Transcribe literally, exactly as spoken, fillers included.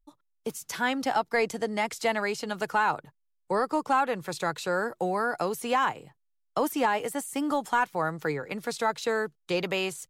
It's time to upgrade to the next generation of the cloud, Oracle Cloud Infrastructure, or O C I. O C I is a single platform for your infrastructure, database,